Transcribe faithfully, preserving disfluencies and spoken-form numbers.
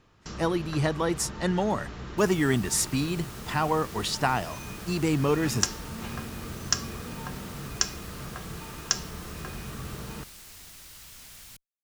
L E D headlights, and more. Whether you're into speed, power, or style, eBay Motors has...